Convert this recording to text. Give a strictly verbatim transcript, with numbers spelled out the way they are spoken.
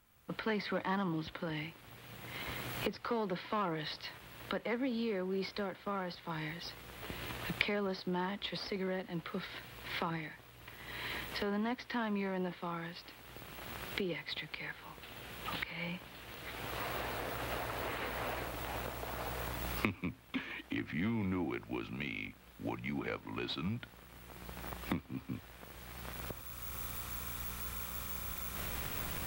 a place where animals play. It's called the forest, but every year we start forest fires. A careless match, a cigarette, and poof, fire. So the next time you're in the forest, be extra careful, okay? If you knew it was me, would you have listened?